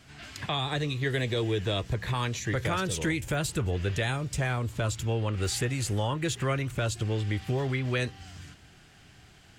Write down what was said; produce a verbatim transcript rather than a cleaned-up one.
Uh, I think you're going to go with uh, Pecan Street Pecan Festival. Pecan Street Festival, the downtown festival, one of the city's longest-running festivals before we went